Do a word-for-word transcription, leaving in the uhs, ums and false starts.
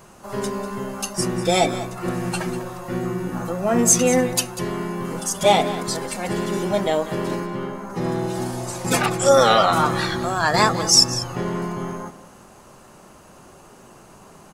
It's dead. Other ones here? It's dead. So I tried to get through the window. Ugh! Oh, that was...